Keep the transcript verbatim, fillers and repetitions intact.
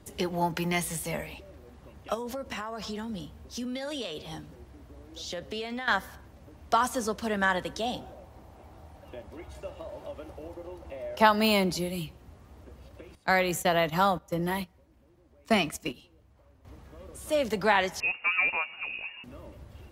It won't be necessary. Overpower Hiromi. Humiliate him. Should be enough. Bosses will put him out of the game. Then reach the hull of an orbital air. Count me in, Judy. Already said I'd help, didn't I? Thanks, V. Save the gratitude.